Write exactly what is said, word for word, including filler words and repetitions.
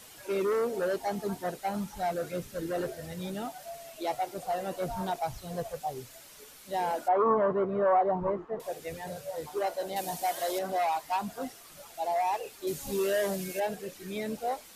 Perú le dé tanta importancia a lo que es el vóley femenino y aparte sabemos que es una pasión de este país. Mira, al país he venido varias veces porque me han, el Club Atenea me está trayendo a campus para dar y sí veo un gran crecimiento